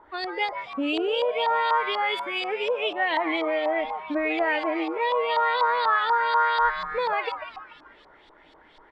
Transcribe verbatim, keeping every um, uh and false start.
நீராட செவிகளே விழவில்லையா